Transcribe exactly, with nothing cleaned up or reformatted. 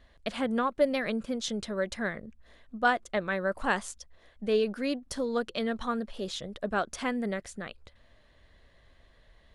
It had not been their intention to return, but, at my request, they agreed to look in upon the patient about ten the next night.